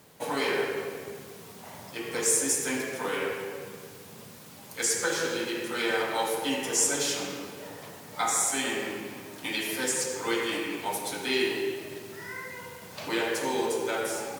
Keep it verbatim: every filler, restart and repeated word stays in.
prayer, a persistent prayer, especially the prayer of intercession, as seen in the first reading of today. We are told that